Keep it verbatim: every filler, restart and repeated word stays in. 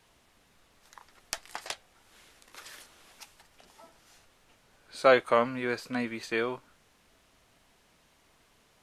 SOCOM, U S Navy SEAL.